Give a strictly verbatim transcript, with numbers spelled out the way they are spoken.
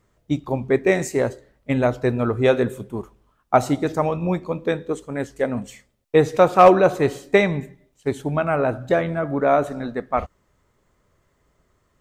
y competencias en las tecnologías del futuro. Así que estamos muy contentos con este anuncio. Estas aulas STEM se suman a las ya inauguradas en el departamento.